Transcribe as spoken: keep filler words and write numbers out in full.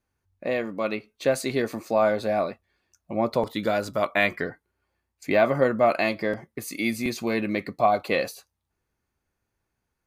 Hey everybody, Jesse here from Flyers Alley. I want to talk to you guys about Anchor. If you haven't heard about Anchor, it's the easiest way to make a podcast.